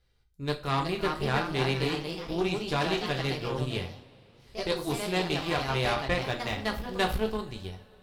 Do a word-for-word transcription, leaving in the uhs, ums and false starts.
नाकामी का ख्याल मेरे लिए पूरी चाली कन्नै द्रोही है ते उसने मिगी अपने आपे कन्नै नफरत होंदी है।